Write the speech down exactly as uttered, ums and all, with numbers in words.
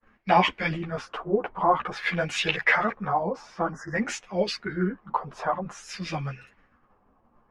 Nach Berliners Tod brach das finanzielle Kartenhaus seines längst ausgehöhlten Konzerns zusammen.